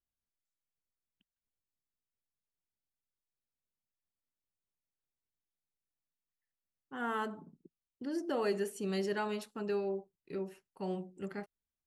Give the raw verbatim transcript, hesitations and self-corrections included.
Ah, dos dois, assim, mas geralmente quando eu, eu compro no café.